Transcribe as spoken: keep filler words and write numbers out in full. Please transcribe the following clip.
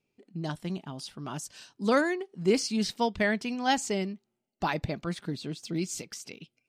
nothing else from us. Learn this useful parenting lesson by Pampers Cruisers three sixty.